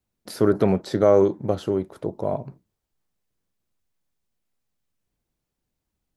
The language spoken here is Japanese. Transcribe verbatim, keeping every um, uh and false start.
それとも違う場所行くとか。